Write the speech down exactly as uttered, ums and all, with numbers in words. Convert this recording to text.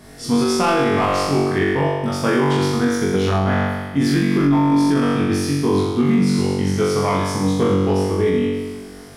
smo zastavili varstvo ukrepov nastajajoče slovenske države in z veliko enotnostjo in plebiscito zgodovinsko izglasovali samostojno po Sloveniji.